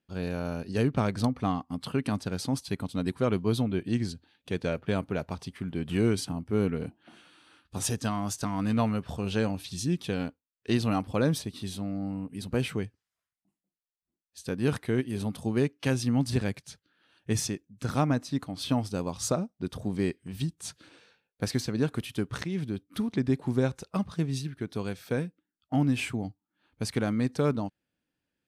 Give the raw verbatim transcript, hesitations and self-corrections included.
Et heu, il y a eu par exemple un un truc intéressant, c'était quand on a découvert le boson de Higgs, qui a été appelé un peu la particule de Dieu. C'est un peu le enfin c'était un c'était un énorme projet en physique, heu, et ils ont eu un problème, c'est qu'ils ont ils ont pas échoué. C'est-à-dire qu'ils ont trouvé quasiment direct. Et c'est dramatique en science d'avoir ça, de trouver vite, parce que ça veut dire que tu te prives de toutes les découvertes imprévisibles que tu aurais fait en échouant. Parce que la méthode en